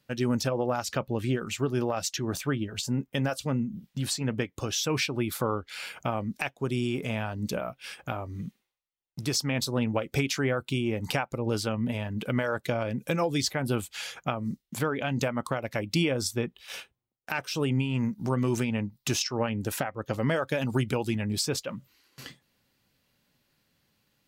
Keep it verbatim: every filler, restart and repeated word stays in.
I do until the last couple of years, really the last two or three years. And and that's when you've seen a big push socially for um, equity and uh, um, dismantling white patriarchy and capitalism and America and, and all these kinds of um, very undemocratic ideas that actually mean removing and destroying the fabric of America and rebuilding a new system.